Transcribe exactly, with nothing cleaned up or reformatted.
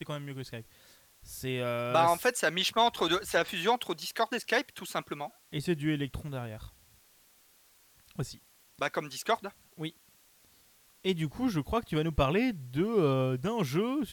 c'est quand même mieux que Skype. C'est, euh, bah en fait c'est à mi-chemin entre deux, c'est la fusion entre Discord et Skype tout simplement. Et c'est du Electron derrière. Aussi. Bah comme Discord. Oui. Et du coup je crois que tu vas nous parler de, euh, d'un jeu